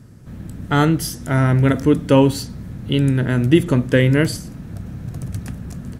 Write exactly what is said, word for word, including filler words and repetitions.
and I'm gonna put those in uh, div containers.